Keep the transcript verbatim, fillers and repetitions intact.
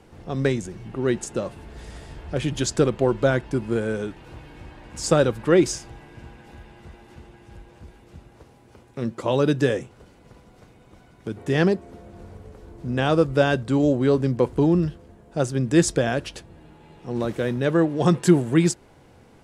Amazing. Great stuff. I should just teleport back to the side of Grace. And call it a day. But damn it. Now that that dual-wielding buffoon has been dispatched, I'm like, I never want to re-